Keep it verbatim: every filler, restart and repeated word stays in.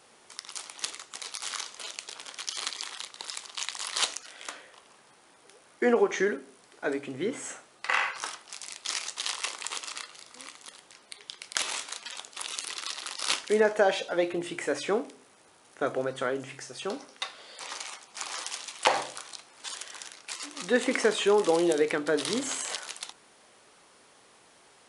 Une rotule avec une vis. Une attache avec une fixation, enfin pour mettre sur la ligne fixation. Deux fixations, dont une avec un pas de vis.